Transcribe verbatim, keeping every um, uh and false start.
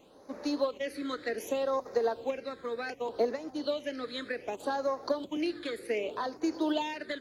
Décimo tercero del acuerdo aprobado el veintidós de noviembre pasado, comuníquese al titular del